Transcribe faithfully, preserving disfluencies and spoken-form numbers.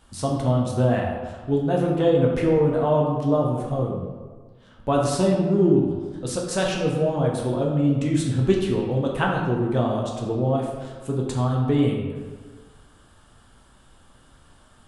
Sometimes there we'll never gain a pure and ardent love of home. By the same rule, a succession of wives will only induce an habitual or mechanical regard to the wife for the time being.